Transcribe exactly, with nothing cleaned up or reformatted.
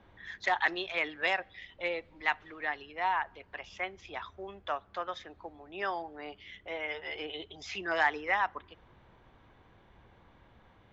O sea, a mí el ver eh, la pluralidad de presencias juntos, todos en comunión, eh, eh, en sinodalidad, porque